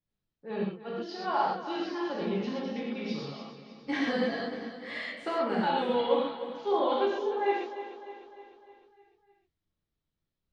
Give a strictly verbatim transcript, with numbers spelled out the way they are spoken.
うん。私は数字の朝にめちゃめちゃびっくりしました。あそうなんですね。の、そう、私それ